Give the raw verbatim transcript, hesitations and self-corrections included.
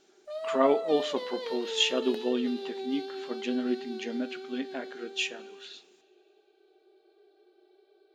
Crow also proposed shadow volume technique for generating geometrically accurate shadows.